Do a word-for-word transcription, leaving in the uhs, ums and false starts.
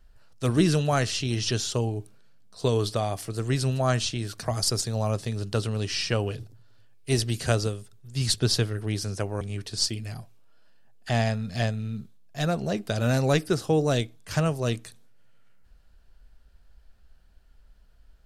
The reason why she is just so closed off, or the reason why she's processing a lot of things and doesn't really show it, is because of the specific reasons that we're wanting you to see now. And and and I like that. And I like this whole like kind of like